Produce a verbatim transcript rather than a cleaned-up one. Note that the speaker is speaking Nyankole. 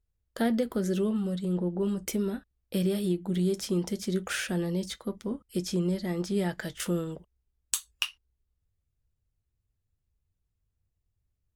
Kaadi ekozirwe omu muringo gw'omutima eri ahaiguru y'ekintu ekirikushushana n'ekikopo ekiine erangi ya kacungwa.